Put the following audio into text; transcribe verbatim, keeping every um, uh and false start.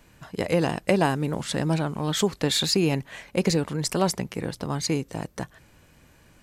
ja elää, elää minussa ja mä saan olla suhteessa siihen, eikä se joudu niistä lastenkirjoista, vaan siitä, että